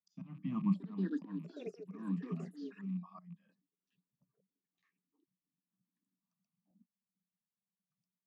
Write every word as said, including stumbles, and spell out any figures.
Satterfield was fairly part of the railroad tracks running behind it.